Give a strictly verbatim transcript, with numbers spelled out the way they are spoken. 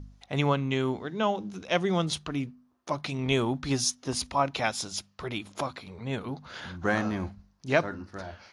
anyone new, or no, everyone's pretty fucking new because this podcast is pretty fucking new. Brand uh, new. Yep. Starting fresh.